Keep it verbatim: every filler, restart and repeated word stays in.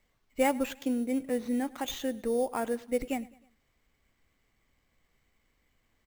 Рябушкиндин өзүнө каршы доо арыз берген.